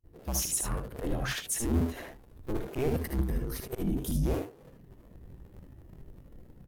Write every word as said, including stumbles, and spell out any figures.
dass sie selber belastet sind durch irgendwelche Energien,